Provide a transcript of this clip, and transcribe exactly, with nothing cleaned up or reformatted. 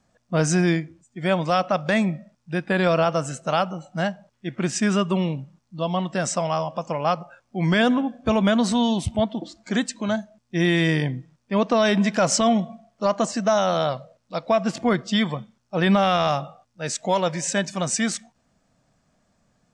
Mas estivemos lá, está bem deteriorada as estradas, né? E precisa de, um, de uma manutenção lá, uma patrolada. O menos, pelo menos os pontos críticos, né? E tem outra indicação, trata-se da, da quadra esportiva, ali na, na escola Vicente Francisco.